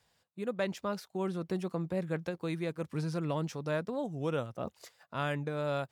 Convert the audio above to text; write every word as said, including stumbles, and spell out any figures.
You know benchmark scores होते हैं जो कंपेयर करता है, कोई भी अगर प्रोसेसर लॉन्च होता है तो वो हो रहा था. एंड